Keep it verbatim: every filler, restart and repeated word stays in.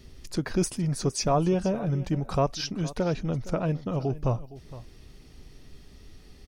zur christlichen Soziallehre, einem demokratischen Österreich und einem vereinten Europa.